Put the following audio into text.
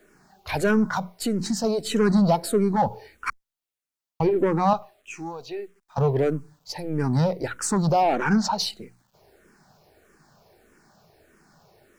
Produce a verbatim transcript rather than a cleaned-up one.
가장 값진 희생이 치러진 약속이고 결과가 주어질 바로 그런 생명의 약속이다라는 사실이에요.